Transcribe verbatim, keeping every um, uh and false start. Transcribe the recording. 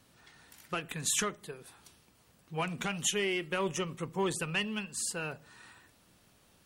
but constructive. One country, Belgium, proposed amendments uh,